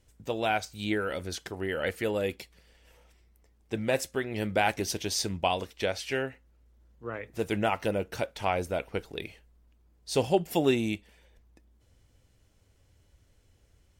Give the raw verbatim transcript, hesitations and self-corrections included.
the last year of his career. I feel like the Mets bringing him back is such a symbolic gesture, right, that they're not going to cut ties that quickly. So hopefully